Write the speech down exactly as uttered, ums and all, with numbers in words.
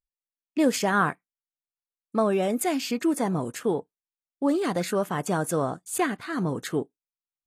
六十二，某人暂时住在某处，文雅的说法叫做下榻某处。